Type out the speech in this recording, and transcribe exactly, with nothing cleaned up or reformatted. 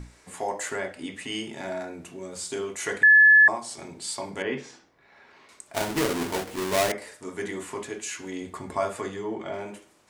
four track E P, and we're still tracking bass and some bass. And yeah, we hope you like the video footage we compile for you, and